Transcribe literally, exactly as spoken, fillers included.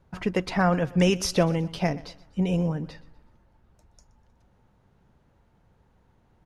after the town of Maidstone in Kent, in England.